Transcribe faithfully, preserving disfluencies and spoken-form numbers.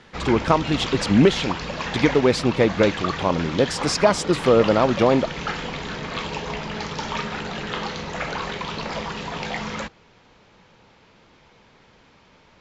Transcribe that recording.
to accomplish its mission to give the Western Cape greater autonomy. Let's discuss this further now. We're joined